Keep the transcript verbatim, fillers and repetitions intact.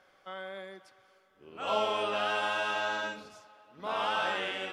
Lowlands, my